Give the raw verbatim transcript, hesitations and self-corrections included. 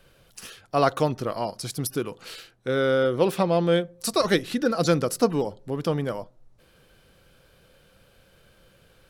A la Contra, o, coś w tym stylu. Yy, Wolfa mamy... Co to? Okej, okay, Hidden Agenda, co to było? Bo mi to minęło.